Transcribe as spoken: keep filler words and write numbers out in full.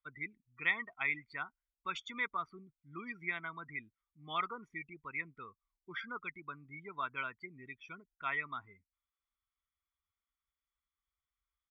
मधील grand आईलच्या पश्चिमेपासून लुईझियानामधील Morgan city पर्यंत उष्णकटिबंधीय वादळाचे निरीक्षण कायम आहे.